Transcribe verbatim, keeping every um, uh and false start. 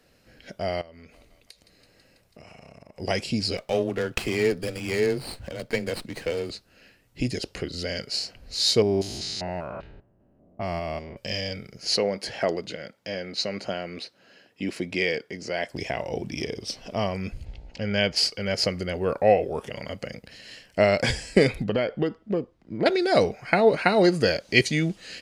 um, uh, like he's an older kid than he is. And I think that's because he just presents so smart um, and so intelligent. And sometimes you forget exactly how old he is. Um, and that's and that's something that we're all working on, I think. Uh, but I but but let me know how how is that if you